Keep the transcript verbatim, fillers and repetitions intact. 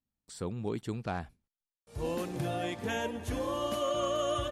sống mỗi chúng ta. Hồn người khen Chúa.